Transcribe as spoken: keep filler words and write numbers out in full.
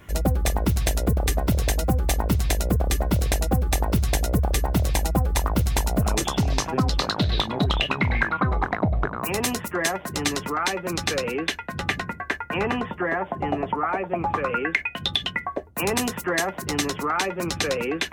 Any stress in this rising phase, any stress in this rising phase, any stress in this rising phase